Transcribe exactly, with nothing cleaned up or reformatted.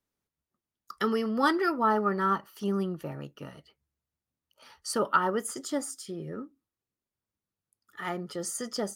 And we wonder why we're not feeling very good. So I would suggest to you, I'm just suggesting